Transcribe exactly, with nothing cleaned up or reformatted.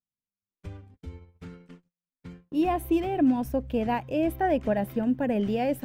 Y así de hermoso queda esta decoración para el día de San